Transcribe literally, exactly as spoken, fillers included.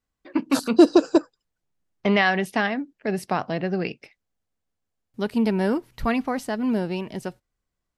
And now it is time for the Spotlight of the Week. Looking to move? twenty-four seven Moving is a